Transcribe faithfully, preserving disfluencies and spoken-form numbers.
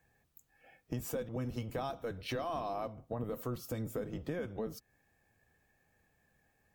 He said when he got the job, one of the first things that he did was